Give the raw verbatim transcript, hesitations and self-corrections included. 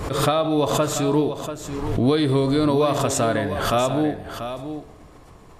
خابوا وخسروا ويهوجون وخسارين خابوا